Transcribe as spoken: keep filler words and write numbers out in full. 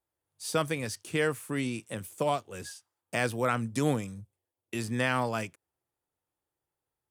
something as carefree and thoughtless as what I'm doing is now like